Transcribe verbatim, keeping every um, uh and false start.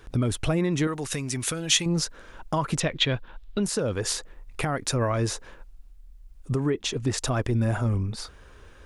The most plain and durable things in furnishings, architecture and service characterize the rich of this type in their homes.